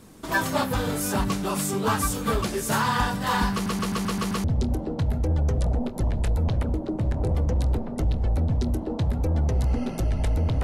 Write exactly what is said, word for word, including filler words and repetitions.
Passo avança, nosso laço não desata.